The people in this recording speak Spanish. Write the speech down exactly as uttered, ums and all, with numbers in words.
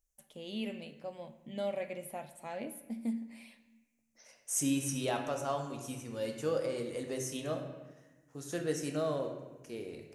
que irme, como no regresar, ¿sabes? Sí, sí, ha pasado muchísimo. De hecho, el, el vecino, justo el vecino que,